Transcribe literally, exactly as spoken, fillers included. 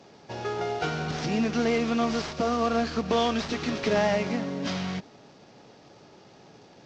Zien het leven als een spel waar je bonus te kunt krijgen.